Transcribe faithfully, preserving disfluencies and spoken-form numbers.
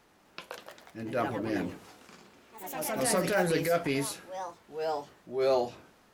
and dump them in. Sometimes, Sometimes the guppies will will will